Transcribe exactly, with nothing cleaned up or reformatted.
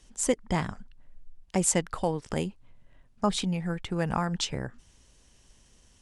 "Sit down," I said coldly, motioning her to an armchair.